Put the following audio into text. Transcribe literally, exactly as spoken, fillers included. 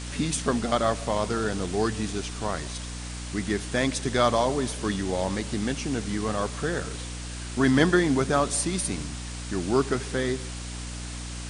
Peace from God our Father and the Lord Jesus Christ. We give thanks to God always for you all, making mention of you in our prayers, remembering without ceasing your work of faith,